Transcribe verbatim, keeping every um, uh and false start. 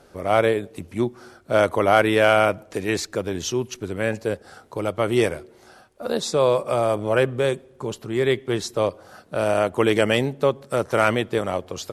lavorare di più eh, con l'area tedesca del sud, specialmente con la Baviera. Adesso eh, vorrebbe costruire questo eh, collegamento eh, tramite un'autostrada.